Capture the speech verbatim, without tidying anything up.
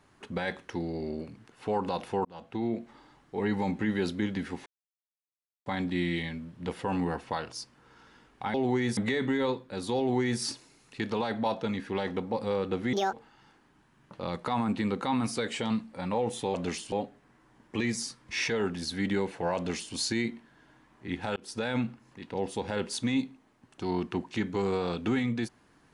back to four point four point two or even previous build if you find the, the firmware files. I'm always Gabriel. As always, hit the like button if you like the, uh, the video, uh, comment in the comment section, and also others, so please share this video for others to see. It helps them, it also helps me to, to keep uh, doing this.